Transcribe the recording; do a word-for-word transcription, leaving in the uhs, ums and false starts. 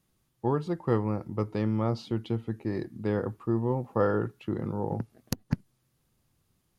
Or its equivalent, but they must certificate their approval prior to enrol.